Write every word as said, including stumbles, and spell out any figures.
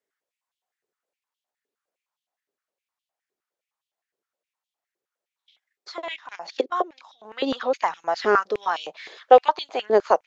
ใช่ค่ะ คิดว่ามันคงไม่ดีเท่าแสงธรรมชาติด้วย แล้วก็จริง ๆ คือแบบ